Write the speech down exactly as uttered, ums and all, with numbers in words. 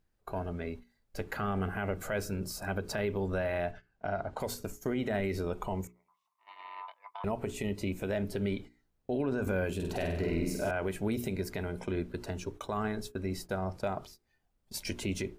economy to come and have a presence, have a table there uh, across the three days of the conference, an opportunity for them to meet all of the Verge attendees, uh, which we think is going to include potential clients for these startups, strategic